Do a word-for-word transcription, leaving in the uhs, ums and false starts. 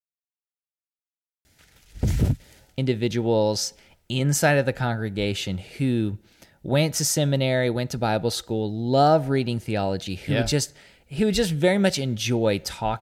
individuals inside of the congregation who went to seminary, went to Bible school, love reading theology, who yeah. just who just very much enjoy talking